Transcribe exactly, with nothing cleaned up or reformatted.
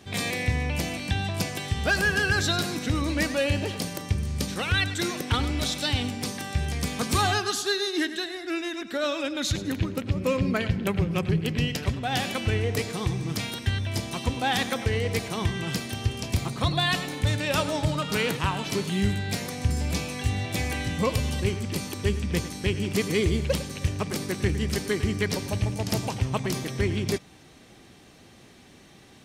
Listen to me, baby, try to understand. I'd rather see you date a little girl than to see you with another man. Well, baby, come back, baby, come. Come back, baby, come. Come back, baby, I wanna play house with you. Oh, baby, baby, baby, baby, baby, baby, baby, baby, baby, baby.